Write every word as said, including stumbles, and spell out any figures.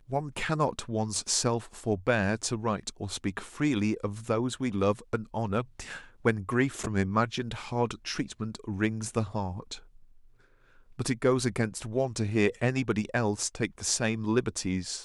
One cannot one's self forbear to write or speak freely of those we love and honour, when grief from imagined hard treatment wrings the heart. But it goes against one to hear anybody else take the same liberties.